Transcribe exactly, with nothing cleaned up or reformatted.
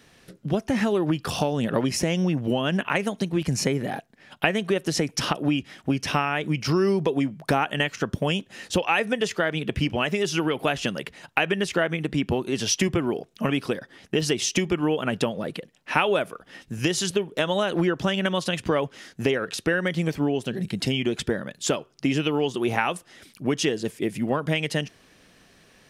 What the hell are we calling it? Are we saying we won? I don't think we can say that. I think we have to say t we we tie we drew, but we got an extra point. So I've been describing it to people, and I think this is a real question. Like I've been describing it to people. It's a stupid rule. I want to be clear. This is a stupid rule, and I don't like it. However, this is the M L S. We are playing in M L S Next Pro. They are experimenting with rules. They're going to continue to experiment. So these are the rules that we have, which is if if you weren't paying attention.